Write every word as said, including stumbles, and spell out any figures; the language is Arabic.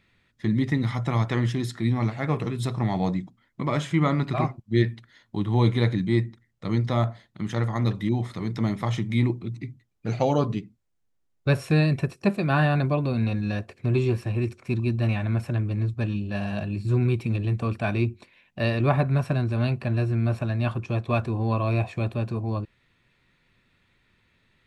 في الميتنج، حتى لو هتعمل شير سكرين ولا حاجه وتقعدوا تذاكروا مع بعضيكم. ما بقاش فيه بقى ان انت تروح اه. البيت وهو يجي لك البيت. طب انت مش عارف عندك ضيوف، طب انت ما ينفعش تجيله الحوارات دي. بس انت تتفق معايا يعني برضو ان التكنولوجيا سهلت كتير جدا، يعني مثلا بالنسبة لل- للزوم ميتنج اللي انت قلت عليه. آه، الواحد مثلا زمان كان لازم مثلا ياخد شوية وقت وهو رايح، شوية وقت وهو